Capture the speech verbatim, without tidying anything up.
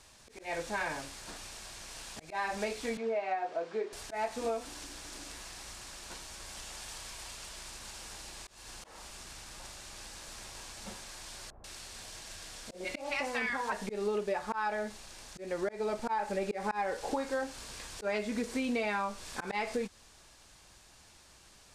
at a time. And guys, make sure you have a good spatula. And the cast iron pots get a little bit hotter than the regular pots, and they get hotter quicker. So as you can see now, I'm actually